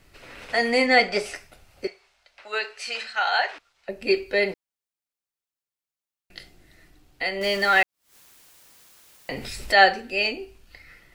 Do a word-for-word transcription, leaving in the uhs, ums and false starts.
And then I just work too hard, I get burnt. And then I start again.